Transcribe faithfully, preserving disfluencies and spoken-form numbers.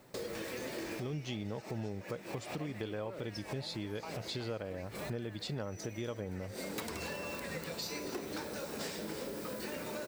Longino, comunque, costruì delle opere difensive a Cesarea, nelle vicinanze di Ravenna.